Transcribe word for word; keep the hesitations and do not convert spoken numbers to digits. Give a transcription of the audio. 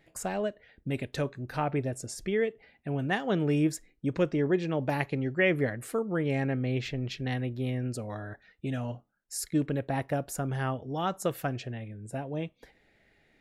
exile it, make a token copy that's a spirit, and when that one leaves, you put the original back in your graveyard for reanimation shenanigans or, you know, scooping it back up somehow. Lots of fun shenanigans that way.